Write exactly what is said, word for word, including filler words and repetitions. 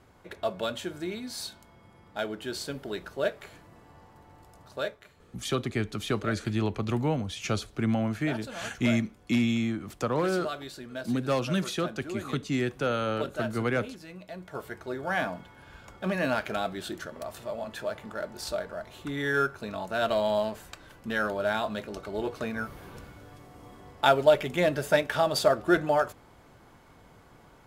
a bunch of these, I would just simply click, click. Все-таки это все происходило по-другому, сейчас в прямом эфире. И, и второе, мы должны все-таки, хоть и это, как говорят... I mean, and I can obviously trim it off if I want to. I can grab this side right here, clean all that off, narrow it out, make it look a little cleaner. I would like again to thank Commissar Gridmark